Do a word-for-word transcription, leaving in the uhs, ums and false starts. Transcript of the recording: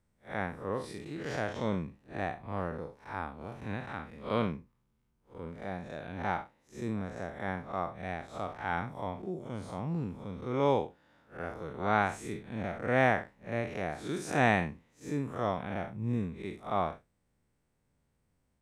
ซึ่งมาจากการออกแอบออกอ่างออกอู้ของโลกปรากฏว่าอีกอันดับแรกได้แก่อุซแซนซึ่งครองอันดับหนึ่งอีกออด